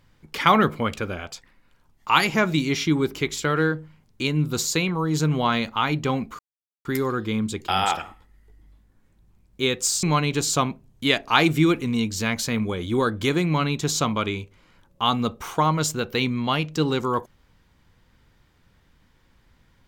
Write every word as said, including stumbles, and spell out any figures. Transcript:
Counterpoint to that, I have the issue with Kickstarter in the same reason why I don't pre-order games at GameStop. Ah. It's money to some... Yeah, I view it in the exact same way. You are giving money to somebody on the promise that they might deliver a...